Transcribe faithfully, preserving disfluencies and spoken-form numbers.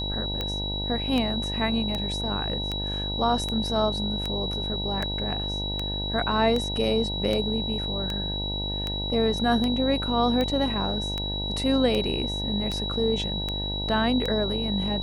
purpose. Her hands, hanging at her sides, lost themselves in the folds of her black dress. Her eyes gazed vaguely before her. There was nothing to recall her to the house. The two ladies, in their seclusion, dined early and had